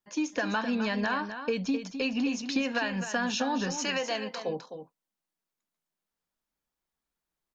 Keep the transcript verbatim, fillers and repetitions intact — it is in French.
Battista Marignana est dite église piévane Saint-Jean de Cevedentro.